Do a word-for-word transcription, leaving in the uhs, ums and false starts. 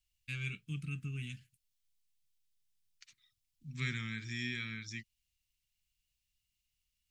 A ver, otra tuya. Bueno, a ver si, a ver si